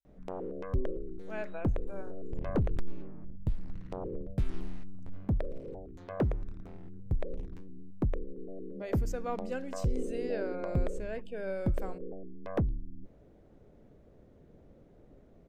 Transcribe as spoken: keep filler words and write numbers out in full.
Ouais, bah ça. Bah, il faut savoir bien l'utiliser. Euh, c'est vrai que, enfin,